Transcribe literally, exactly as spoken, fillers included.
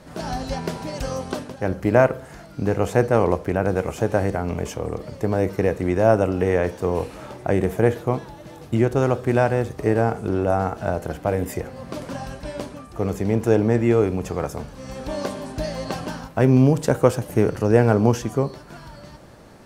El pilar de Rosetta, o los pilares de Rosetta, eran eso, el tema de creatividad, darle a esto aire fresco, y otro de los pilares era la uh, transparencia, conocimiento del medio y mucho corazón. Hay muchas cosas que rodean al músico